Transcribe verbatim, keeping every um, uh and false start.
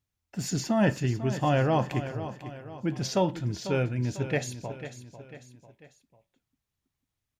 The society was hierarchical, with the Sultan serving as a despot.